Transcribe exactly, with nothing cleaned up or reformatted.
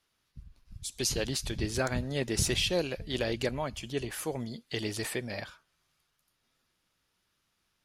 Spécialiste des araignées des Seychelles, il a également étudié les fourmis et les éphémères.